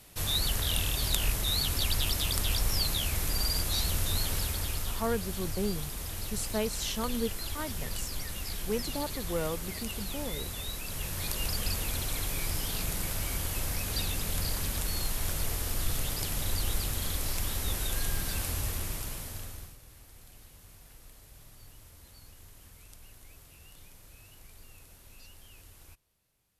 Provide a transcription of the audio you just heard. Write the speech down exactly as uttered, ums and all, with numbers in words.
A horrid little being, whose face shone with kindness, went about the world looking for boys.